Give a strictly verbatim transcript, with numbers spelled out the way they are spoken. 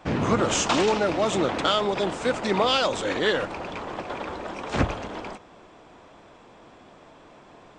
Could have sworn there wasn't a town within fifty miles of here.